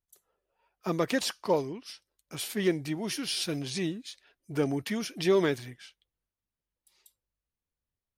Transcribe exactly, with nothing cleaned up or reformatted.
Amb aquests còdols es feien dibuixos senzills de motius geomètrics.